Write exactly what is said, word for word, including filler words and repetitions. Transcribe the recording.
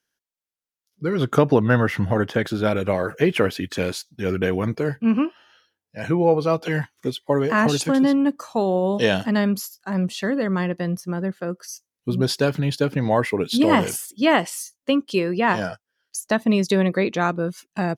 There was a couple of members from Heart of Texas out at our H R C test the other day, wasn't there? Mm-hmm. Yeah, who all was out there? That's part of it. Ashlyn and Nicole. Yeah, and I'm I'm sure there might have been some other folks. Was Miss Stephanie Stephanie Marshall that started? Yes, yes. Thank you. Yeah, yeah. Stephanie's doing a great job of uh,